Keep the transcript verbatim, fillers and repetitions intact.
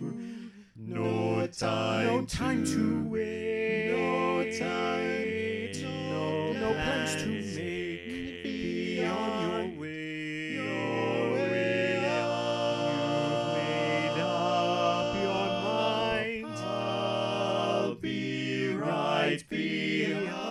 No time, no time to, to wait. No time, no, no plans to make. Be on your way. Your way up. You've made up your mind. I'll be right behind.